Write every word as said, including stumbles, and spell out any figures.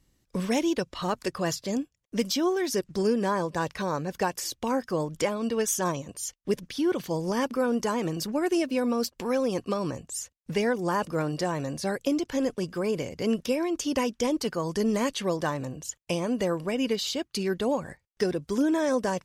Ready to pop the question? The jewelers at Blue Nile dot com have got sparkle down to a science with beautiful lab-grown diamonds worthy of your most brilliant moments. Their lab-grown diamonds are independently graded and guaranteed identical to natural diamonds, and they're ready to ship to your door. Go to Blue Nile dot